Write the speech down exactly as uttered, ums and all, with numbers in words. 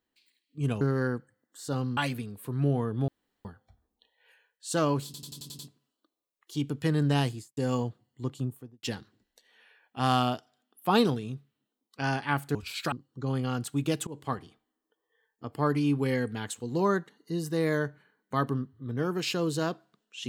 you know, for some diving for more and more. So he, he, keep a pin in that. He's still looking for the gem. Uh, finally, uh, after going on, so we get to a party. A party where Maxwell Lord is there. Barbara Minerva shows up. She